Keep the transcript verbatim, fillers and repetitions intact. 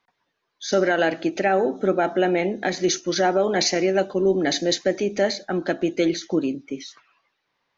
Sobre l'arquitrau probablement es disposava una sèrie de columnes més petites amb capitells corintis.